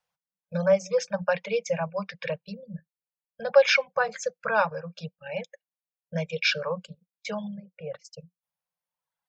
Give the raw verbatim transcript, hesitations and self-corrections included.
Но на известном портрете работы Тропинина на большом пальце правой руки поэта надет широкий темный перстень.